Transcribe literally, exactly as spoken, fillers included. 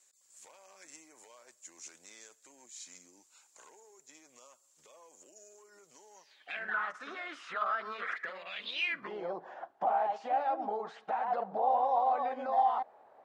Воевать уже нету сил, Родина довольна. Нас еще никто не бил, почему ж так больно?